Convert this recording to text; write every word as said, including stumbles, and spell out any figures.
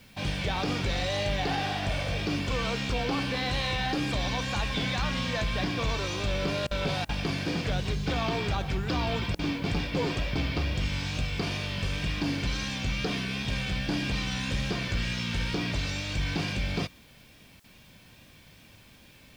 破ってぶっ壊せその先が見えてくる Cause you go like a road